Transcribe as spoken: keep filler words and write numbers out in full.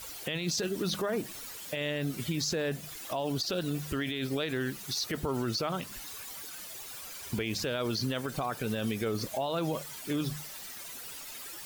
And he said it was great. And he said all of a sudden, three days later, Skipper resigned. But he said, I was never talking to them. He goes, all I want, it was